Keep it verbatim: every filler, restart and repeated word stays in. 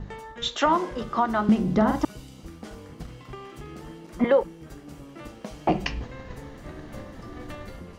Strong economic data. Look.